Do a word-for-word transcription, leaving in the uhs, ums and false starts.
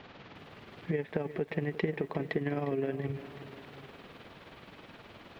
We have the opportunity to continue our learning.